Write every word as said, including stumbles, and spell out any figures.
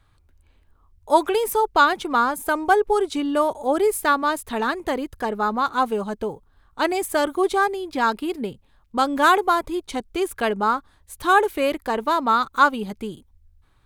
ઓગણીસો પાંચમાં સંબલપુર જિલ્લો ઓરિસ્સામાં સ્થળાંતરિત કરવામાં આવ્યો હતો અને સરગુજાની જાગીરને બંગાળમાંથી છત્તીસગઢમાં સ્થળફેર કરવામાં આવી હતી.